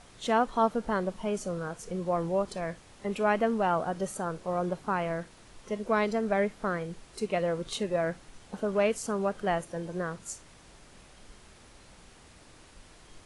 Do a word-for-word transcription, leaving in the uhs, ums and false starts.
Shell half a pound of hazelnuts in warm water, and dry them well at the sun or on the fire, then grind them very fine, together with sugar, of a weight somewhat less than the nuts.